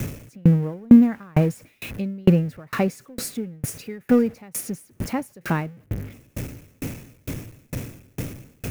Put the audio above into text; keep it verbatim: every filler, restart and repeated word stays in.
seen rolling their eyes in meetings where high school students tearfully tes- testified